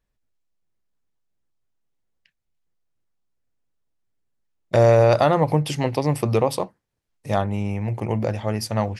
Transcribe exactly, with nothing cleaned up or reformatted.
آه، انا ما كنتش منتظم في الدراسه. يعني ممكن اقول بقى لي حوالي سنه